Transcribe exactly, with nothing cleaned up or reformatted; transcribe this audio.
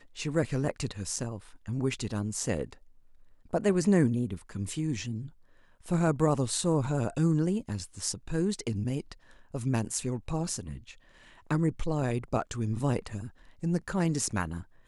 She recollected herself and wished it unsaid. But there was no need of confusion, for her brother saw her only as the supposed inmate of Mansfield Parsonage, and replied but to invite her in the kindest manner